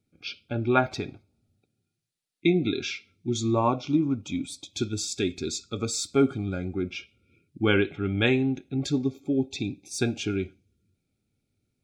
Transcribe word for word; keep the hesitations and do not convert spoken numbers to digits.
and Latin. English was largely reduced to the status of a spoken language, where it remained until the fourteenth century.